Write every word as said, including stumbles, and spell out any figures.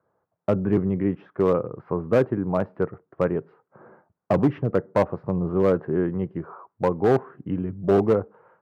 От древнегреческого «создатель», «мастер», «творец». Обычно так пафосно называют неких богов или бога,